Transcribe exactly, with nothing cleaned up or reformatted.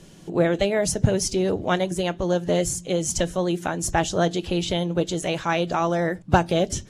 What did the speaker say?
where they are supposed to. One example of this is to fully fund special education, which is a high dollar bucket.